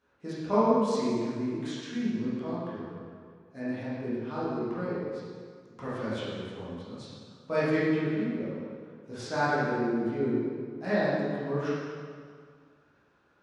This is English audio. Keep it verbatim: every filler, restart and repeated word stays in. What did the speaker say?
His poems seem to be extremely popular and have been highly praised, the professor informs us, by Victor Hugo, the Saturday Review, and the Commercial.